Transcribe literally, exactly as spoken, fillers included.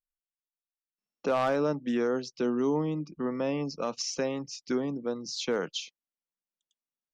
The island bears the ruined remains of Saint Duinwen's church.